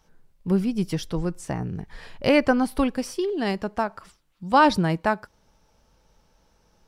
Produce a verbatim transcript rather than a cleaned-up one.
Вы видите, что вы ценны. И это настолько сильно, это так важно и так